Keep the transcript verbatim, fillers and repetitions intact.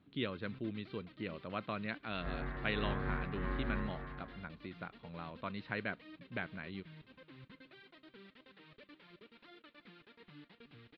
เกี่ยวแชมพูมีส่วนเกี่ยวแต่ว่าตอนนี้เอ่อไปลองหาดูที่มันเหมาะกับหนังศีรษะของเราตอนนี้ใช้แบบแบบไหนอยู่